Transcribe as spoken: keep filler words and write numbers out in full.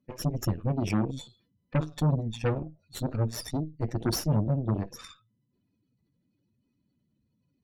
Activité religieuse, Artur Nicha Zouglowski était aussi un homme de lettres.